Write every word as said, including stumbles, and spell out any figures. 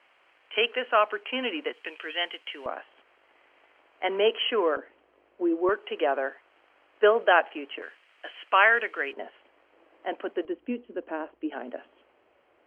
take this opportunity that's been presented to us and make sure we work together, build that future, aspire to greatness, and put the disputes of the past behind us.